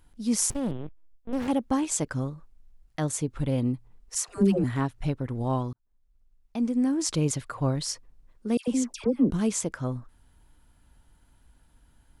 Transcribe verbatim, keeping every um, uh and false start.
You see, you had a bicycle, Elsie put in, smoothing the half-papered wall. And in those days, of course, ladies didn't bicycle.